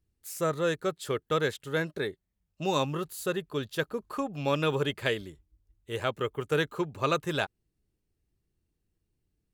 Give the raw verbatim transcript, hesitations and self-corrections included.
ଅମୃତସରର ଏକ ଛୋଟ ରେଷ୍ଟୁରାଣ୍ଟରେ ମୁଁ ଅମୃତସରୀ କୁଲ୍‌ଚାକୁ ଖୁବ୍ ମନଭରି ଖାଇଲି। ଏହା ପ୍ରକୃତରେ ଖୁବ୍ ଭଲ ଥିଲା।